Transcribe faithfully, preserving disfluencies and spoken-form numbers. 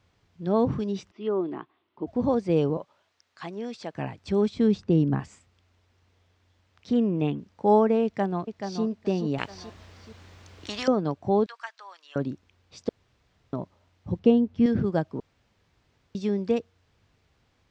納付に必要な国保税を加入者から徴収しています。近年、高齢化の進展や医療の高度化等により、人の保険給付額を基準で